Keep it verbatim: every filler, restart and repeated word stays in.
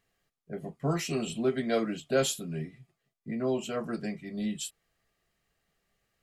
If a person is living out his destiny, he knows everything he needs